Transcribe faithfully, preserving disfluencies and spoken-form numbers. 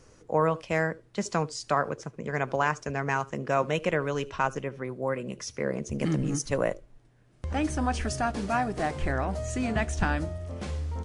oral care, just don't start with something you're going to blast in their mouth and go. Make it a really positive, rewarding experience and get mm-hmm. them used to it. Thanks so much for stopping by with that, Carol. See you next time.